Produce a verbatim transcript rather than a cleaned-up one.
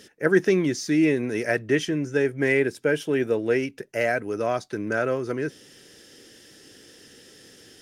everything you see in the additions they've made, especially the late ad with Austin Meadows. I mean, it's